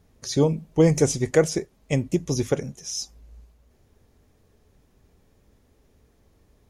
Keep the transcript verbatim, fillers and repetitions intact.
acción pueden clasificarse en tipos diferentes.